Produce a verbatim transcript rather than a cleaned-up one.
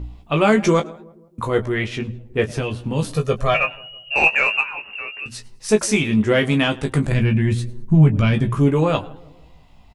A large oil corporation that sells most of the product succeed in driving out the competitors who would buy the crude oil.